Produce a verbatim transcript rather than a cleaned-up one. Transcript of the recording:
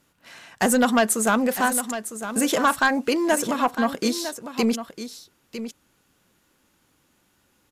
Also nochmal zusammengefasst, also noch mal zusammengefasst, sich immer fragen, bin das überhaupt noch ich, dem ich, dem ich